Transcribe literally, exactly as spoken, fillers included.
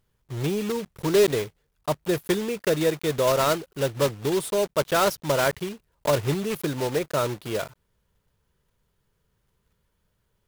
नीलू फुले ने अपने फिल्मी करियर के दौरान लगभग दो सौ पचास मराठी और हिंदी फिल्मों में काम किया।